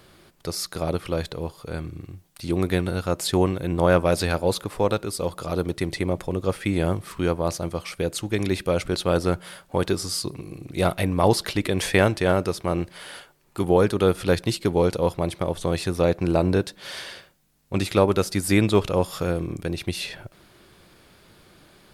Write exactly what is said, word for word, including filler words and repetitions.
dass gerade vielleicht auch ähm, die junge Generation in neuer Weise herausgefordert ist, auch gerade mit dem Thema Pornografie. Ja. Früher war es einfach schwer zugänglich beispielsweise. Heute ist es ja ein Mausklick entfernt, ja, dass man gewollt oder vielleicht nicht gewollt auch manchmal auf solche Seiten landet. Und ich glaube, dass die Sehnsucht auch, ähm, wenn ich mich